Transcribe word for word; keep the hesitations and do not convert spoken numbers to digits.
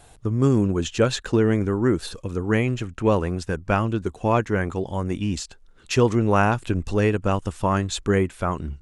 The moon was just clearing the roofs of the range of dwellings that bounded the quadrangle on the east. Children laughed and played about the fine sprayed fountain.